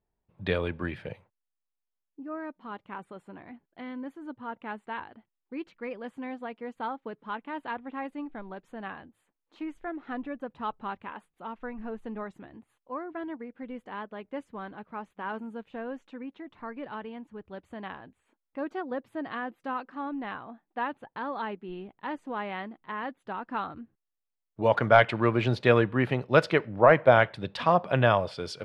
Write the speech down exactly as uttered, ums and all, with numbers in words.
Daily Briefing. You're a podcast listener, and this is a podcast ad. Reach great listeners like yourself with podcast advertising from Libsyn Ads. Choose from hundreds of top podcasts offering host endorsements, or run a reproduced ad like this one across thousands of shows to reach your target audience with Libsyn Ads. Go to libsyn ads dot com now. That's L I B S Y N ads dot com. Welcome back to Real Vision's Daily Briefing. Let's get right back to the top analysis of